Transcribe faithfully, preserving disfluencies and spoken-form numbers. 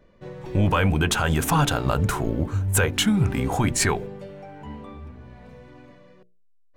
五百亩的产业发展蓝图在这里绘就。